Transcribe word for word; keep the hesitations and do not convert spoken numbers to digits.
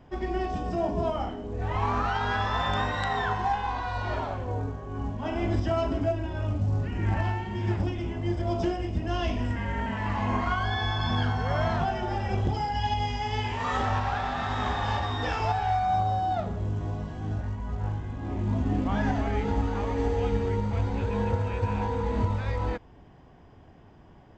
Convention so far. My name is Jonathan Van Adams. I'm going to be completing your musical journey tonight. Are you ready to play? Let's do it! By the way, our one requested him to play that.